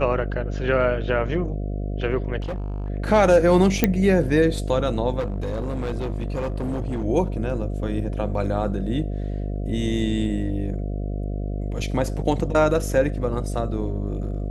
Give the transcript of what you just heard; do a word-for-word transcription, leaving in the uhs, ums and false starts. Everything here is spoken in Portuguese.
Da hora, cara. Você já, já viu? Já viu como é que é? Cara, eu não cheguei a ver a história nova dela, mas eu vi que ela tomou rework, né? Ela foi retrabalhada ali. E acho que mais por conta da, da série que vai lançar do,